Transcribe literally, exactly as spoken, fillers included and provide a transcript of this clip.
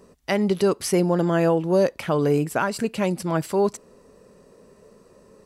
ended up seeing one of my old work colleagues that actually came to my forty.